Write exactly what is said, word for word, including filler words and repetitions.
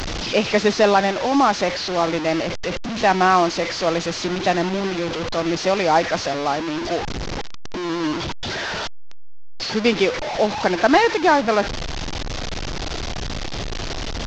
ehkä se sellainen oma seksuaalinen, että, että mitä mä oon seksuaalisesti, mitä ne mun jutut on, niin se oli aika sellainen niin kuin, mm, hyvinkin ohkainen. Mä jotenkin ajatella, että